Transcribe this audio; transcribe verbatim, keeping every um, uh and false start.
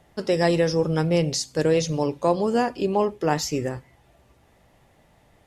No té gaires ornaments però és molt còmoda i molt plàcida.